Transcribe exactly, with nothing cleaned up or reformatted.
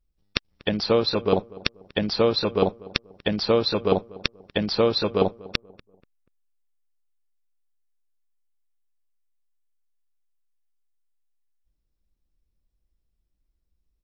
Insociable, insociable, insociable, insociable.